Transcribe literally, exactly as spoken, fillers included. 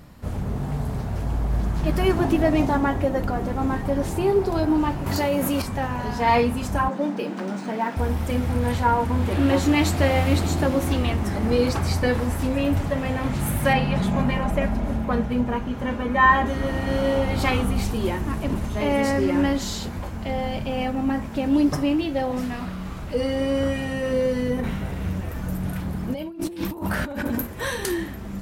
Então, e relativamente à marca da Cota, é uma marca recente ou é uma marca que já existe há... Já existe há algum tempo, não sei há quanto tempo, mas já há algum tempo. Mas nesta, neste estabelecimento? Neste estabelecimento também não sei responder ao certo, porque quando vim para aqui trabalhar já existia. Ah, é, já existia. Uh, mas uh, é uma marca que é muito vendida ou não? Uh, nem muito pouco.